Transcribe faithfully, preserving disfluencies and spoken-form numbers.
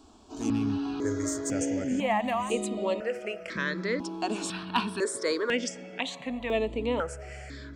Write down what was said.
Being really successful. Yeah, no, it's wonderfully candid as, as a statement. I just, I just couldn't do anything else.